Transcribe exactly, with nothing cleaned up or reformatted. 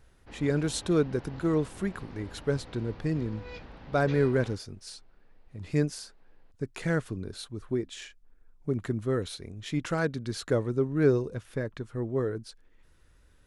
She understood that the girl frequently expressed an opinion by mere reticence, and hence the carefulness with which, when conversing, she tried to discover the real effect of her words.